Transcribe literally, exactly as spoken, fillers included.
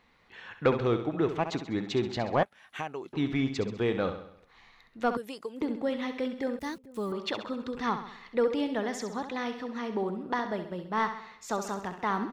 Đồng thời cũng được phát trực tuyến trên trang web hanoitv chấm vn. Và quý vị cũng đừng quên hai kênh tương tác với Trọng Khương Thu Thảo. Đầu tiên đó là số hotline không hai bốn ba bảy bảy ba sáu sáu tám tám